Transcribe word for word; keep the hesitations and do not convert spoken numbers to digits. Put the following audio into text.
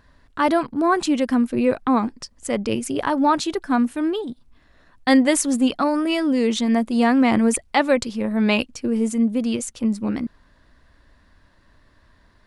"I don't want you to come for your aunt," said Daisy. "I want you to come for me." And this was the only allusion that the young man was ever to hear her make to his invidious kinswoman.